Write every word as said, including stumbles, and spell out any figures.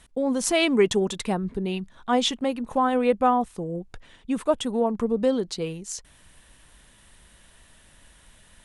All the same, retorted Campany, I should make inquiry at Barthorpe. You've got to go on probabilities.